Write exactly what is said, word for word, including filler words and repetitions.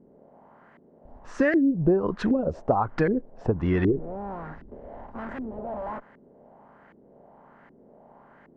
"Send Bill to us, Doctor," said the idiot.